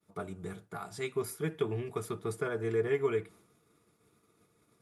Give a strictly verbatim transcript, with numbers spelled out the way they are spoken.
libertà, sei costretto comunque a sottostare a delle regole